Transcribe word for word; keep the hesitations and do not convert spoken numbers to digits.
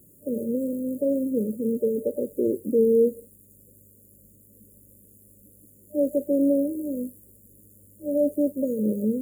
แต่แม่ก็ยังเห็นทำตัวปกติดีใครจะไปรู้ว่าไม่ได้คิดแบบนั้น